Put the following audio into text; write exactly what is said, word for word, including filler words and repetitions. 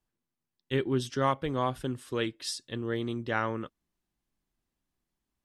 It was dropping off in flakes and raining down